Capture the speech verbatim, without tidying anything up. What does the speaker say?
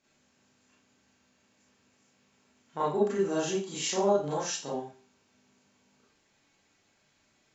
могу предложить еще одно что